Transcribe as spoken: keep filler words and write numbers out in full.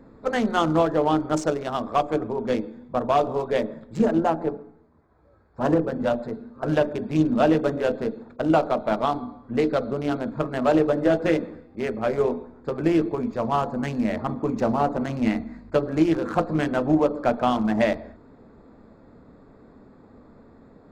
तो नहीं ना, नौजवान नस्ल यहाँ गाफिल हो गई, बर्बाद हो गए। ये अल्लाह के वाले बन जाते, अल्लाह के दीन वाले बन जाते, अल्लाह का पैगाम लेकर दुनिया में फिरने वाले बन जाते। ये भाइयों, तबलीग कोई जमात नहीं है, हम कोई जमात नहीं है। तबलीग खत्म नबूवत का काम है।